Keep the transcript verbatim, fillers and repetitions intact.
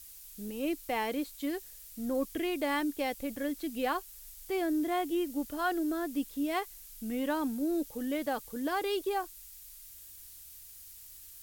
में पेरिस च Notre Dame cathedral च गेआ ते अंदरै गी गुफानुमा दिक्खियै मेरा मूंह् खु'ल्ले दा खु'ल्ला रेही गेआ।